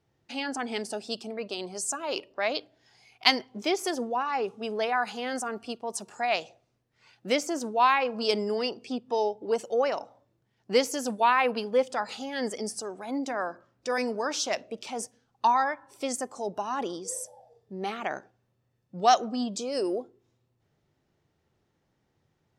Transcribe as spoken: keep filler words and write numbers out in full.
hands on him so he can regain his sight, right? And this is why we lay our hands on people to pray. This is why we anoint people with oil. This is why we lift our hands in surrender during worship, because our physical bodies matter. What we do